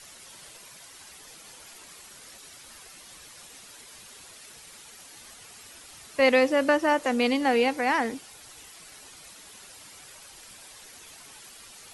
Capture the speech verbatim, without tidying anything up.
Pero esa es basada también en la vida real.